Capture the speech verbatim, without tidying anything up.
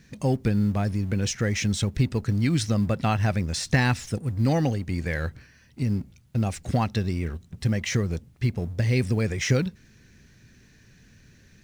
open by the administration so people can use them, but not having the staff that would normally be there in enough quantity or to make sure that people behave the way they should.